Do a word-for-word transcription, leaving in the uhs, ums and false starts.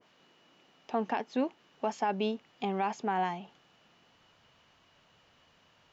Tonkatsu Wasabi and Ras Malai